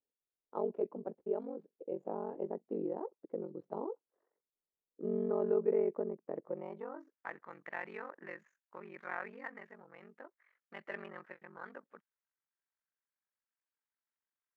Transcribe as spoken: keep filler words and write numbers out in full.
aunque compartíamos esa, esa actividad que nos gustaba, no logré conectar con ellos, al contrario, les cogí rabia en ese momento, me terminé enfermando por